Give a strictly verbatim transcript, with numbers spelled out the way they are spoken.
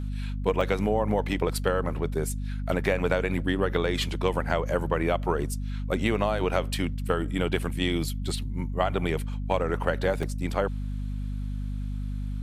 But like as more and more people experiment with this, and again, without any real regulation to govern how everybody operates, like you and I would have two very, you know, different views just randomly of what are the correct ethics. The entire